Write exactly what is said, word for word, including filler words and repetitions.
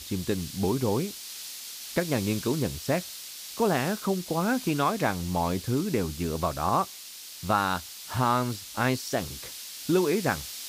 Chim tinh bối rối. Các nhà nghiên cứu nhận xét, có lẽ không quá khi nói rằng mọi thứ đều dựa vào đó. Và Hans Eysenck lưu ý rằng